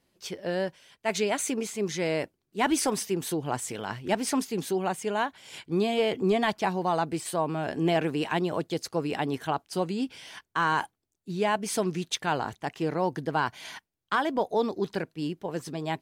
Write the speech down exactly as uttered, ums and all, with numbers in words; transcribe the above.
E, takže ja si myslím, že ja by som s tým súhlasila. Ja by som s tým súhlasila. Ne, nenaťahovala by som nervy ani oteckovi, ani chlapcovi. A ja by som vyčkala taký rok, dva. Alebo on utrpí, povedzme, nejak